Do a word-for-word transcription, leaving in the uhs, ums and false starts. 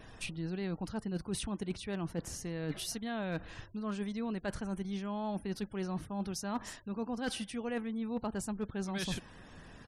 Je suis désolée, au contraire, t'es notre caution intellectuelle en fait. C'est, tu sais bien, euh, nous dans le jeu vidéo, on n'est pas très intelligents, on fait des trucs pour les enfants, tout ça. Donc au contraire, tu, tu relèves le niveau par ta simple présence.